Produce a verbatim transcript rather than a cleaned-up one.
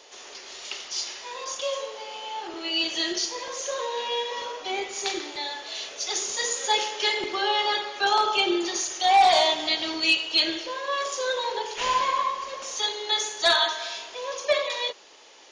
Just give me a reason, just a little bit's enough. Just a second word I've broken to spend, and we can learn to love again. It's in the stars. It's been